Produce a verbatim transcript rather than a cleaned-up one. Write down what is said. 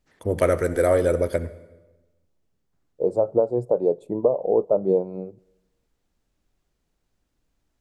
como para aprender a bailar bacano. Esa clase estaría chimba o también